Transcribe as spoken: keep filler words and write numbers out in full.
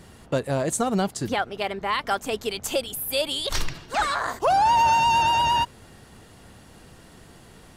But uh, it's not enough to... Help me get him back, I'll take you to Titty City!